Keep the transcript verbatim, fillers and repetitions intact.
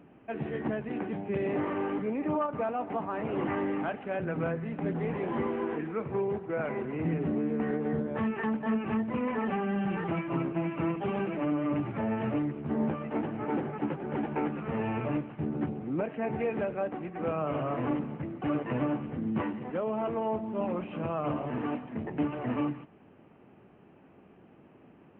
مركز لغتبا جوها لو صوشا